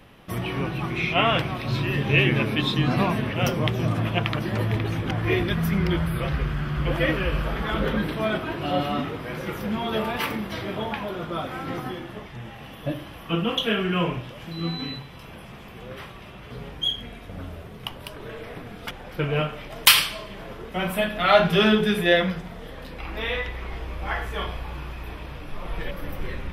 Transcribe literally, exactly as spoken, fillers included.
Voiture qui fait chier. Ah, qui fait chier. Eh, il a fait chier. Ah, et nothing new. Ok. Regarde une fois. Sinon, le reste, il rentre à la base. But not very long. Très bien. vingt-sept à deux, deuxième. Et action.